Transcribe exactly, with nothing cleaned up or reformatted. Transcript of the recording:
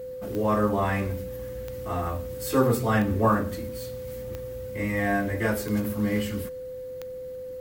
water line, uh, service line warranties. And I got some information